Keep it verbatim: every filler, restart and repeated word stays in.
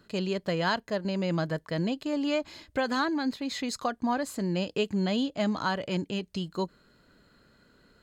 के लिए तैयार करने में मदद करने के लिए प्रधानमंत्री श्री स्कॉट मॉरिसन ने एक नई एम आर एन ए टीकों